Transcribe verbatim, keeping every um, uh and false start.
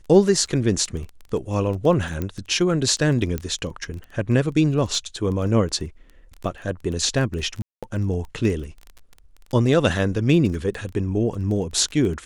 All this convinced me that while on one hand the true understanding of this doctrine had never been lost to a minority, but had been established more and more clearly, on the other hand the meaning of it had been more and more obscured